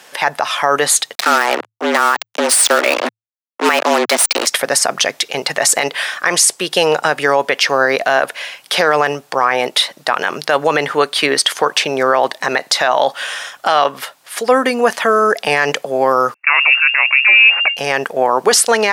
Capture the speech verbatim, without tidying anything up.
had the hardest time not inserting my own distaste for the subject into this. And I'm speaking of your obituary of Carolyn Bryant Dunham, the woman who accused fourteen-year-old Emmett Till of flirting with her and or and or whistling at